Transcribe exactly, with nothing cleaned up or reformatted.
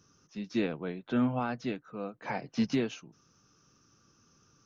棘芥为真花介科凯棘芥属。